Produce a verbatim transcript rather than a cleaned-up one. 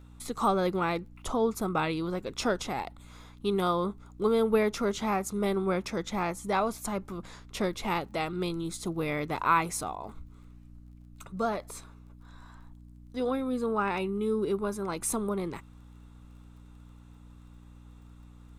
to call it, like when I told somebody, it was like a church hat. You know, women wear church hats, men wear church hats. That was the type of church hat that men used to wear that I saw. But the only reason why I knew it wasn't like someone in the